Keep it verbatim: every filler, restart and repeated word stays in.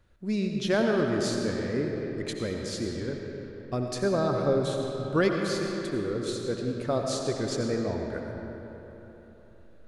We generally stay, explained Celia, until our host breaks it to us that he can't stick us any longer.